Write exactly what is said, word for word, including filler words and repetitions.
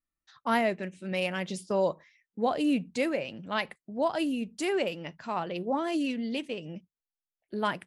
eye-opener for me. And I just thought, what are you doing? Like, what are you doing, Carly? Why are you living like